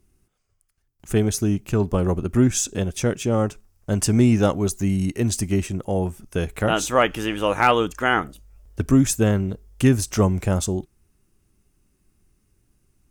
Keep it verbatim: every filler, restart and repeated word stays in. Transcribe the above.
famously killed by Robert the Bruce in a churchyard. And to me, that was the instigation of the curse. That's right, because it was on hallowed ground. The Bruce then gives Drumcastle